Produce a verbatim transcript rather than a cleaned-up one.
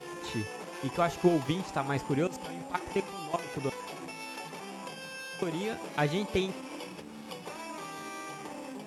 e que eu acho que o ouvinte está mais curioso, que é o impacto econômico do... A gente tem